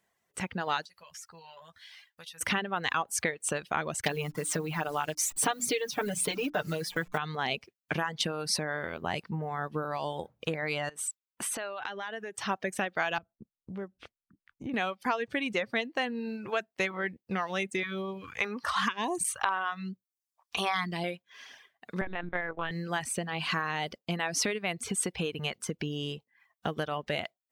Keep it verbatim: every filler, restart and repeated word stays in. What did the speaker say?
technological school, which was kind of on the outskirts of Aguascalientes. So we had a lot of some students from the city, but most were from like ranchos or like more rural areas. So a lot of the topics I brought up were, you know, probably pretty different than what they would normally do in class. Um, and I remember one lesson I had, and I was sort of anticipating it to be a little bit